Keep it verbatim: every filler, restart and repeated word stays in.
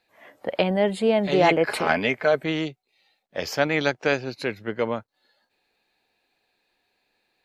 तो energy and reality, खाने का भी ऐसा नहीं लगता है इट्स बिकम अ